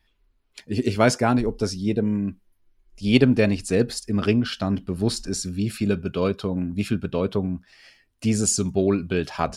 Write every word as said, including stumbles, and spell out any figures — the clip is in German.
Ich, ich weiß gar nicht, ob das jedem, jedem, der nicht selbst im Ring stand, bewusst ist, wie viele Bedeutung, wie viel Bedeutung dieses Symbolbild hat.